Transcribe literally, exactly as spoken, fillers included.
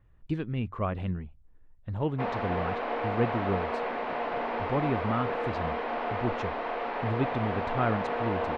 "Give it me," cried Henry, and holding it to the light, he read the words: "The body of Mark Fitton, a butcher, and the victim of a tyrant's cruelty,